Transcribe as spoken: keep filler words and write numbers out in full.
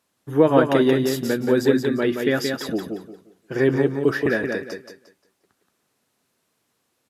Voir à Cayenne si mademoiselle de Maillefert s'y trouve. Raymond hochait la tête.